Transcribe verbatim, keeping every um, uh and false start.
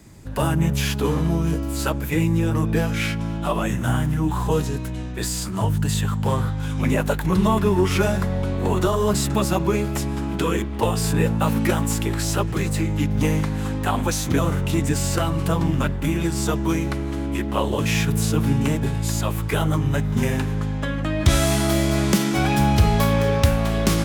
Память штурмует забвенье рубеж, а война не уходит без снов до сих пор. Мне так много уже удалось позабыть до и после афганских событий и дней. Там восьмерки десантом набили забы и полощутся в небе с Афганом на дне.